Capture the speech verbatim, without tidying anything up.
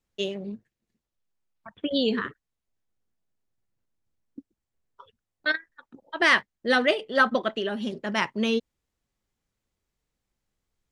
เองแฮปปี้ค่ะมากเพราะว่าแบบเราได้เราปกติเราเห็นแต่แบบใน